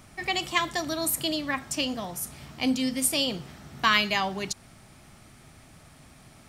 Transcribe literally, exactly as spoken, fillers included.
You're going to count the little skinny rectangles and do the same. Find out which